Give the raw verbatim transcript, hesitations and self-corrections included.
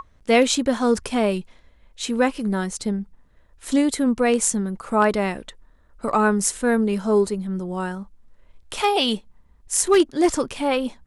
There she beheld Kay. She recognized him, flew to embrace him and cried out, her arms firmly holding him the while. "Kay! Sweet little Kay!